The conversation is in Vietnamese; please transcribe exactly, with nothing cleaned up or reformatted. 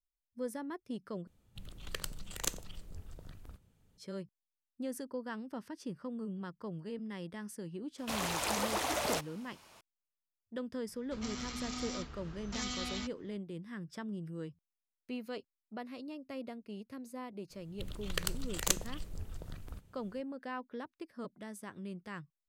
Vừa ra mắt thì cổng chơi. Nhờ sự cố gắng và phát triển không ngừng mà cổng game này đang sở hữu cho mình một quy mô phát triển lớn mạnh. Đồng thời số lượng người tham gia chơi ở cổng game đang có dấu hiệu lên đến hàng trăm nghìn người. Vì vậy, bạn hãy nhanh tay đăng ký tham gia để trải nghiệm cùng những người chơi khác. Cổng game Macao Club tích hợp đa dạng nền tảng,